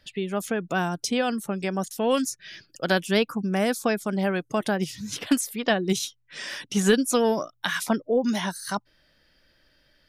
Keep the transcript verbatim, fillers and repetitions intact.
Beispiel Joffrey Baratheon von Game of Thrones oder Draco Malfoy von Harry Potter, die finde ich ganz widerlich. Die sind so ach, von oben herab